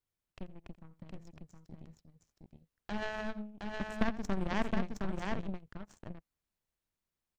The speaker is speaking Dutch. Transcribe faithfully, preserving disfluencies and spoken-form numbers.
ken ik het altijd, ken ik het altijd met mijn studie. Um, uh, het staat dus al jaren, het staat dus al jaren in mijn kast en